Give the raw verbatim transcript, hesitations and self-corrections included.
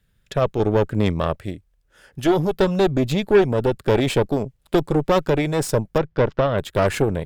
ઈચ્છાપૂર્વકની માફી. જો હું તમને બીજી કોઈ મદદ કરી શકું તો કૃપા કરીને સંપર્ક કરતાં અચકાશો નહીં.